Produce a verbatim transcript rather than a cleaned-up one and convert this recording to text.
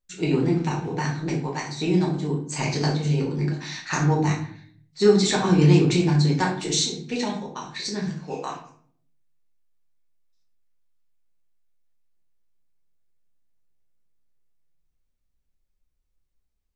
有那个法国版和美国版，所以呢，我就才知道就是有那个韩国版，所以我就说哦，原来有这档综艺，当就是非常火爆，是真的很火爆。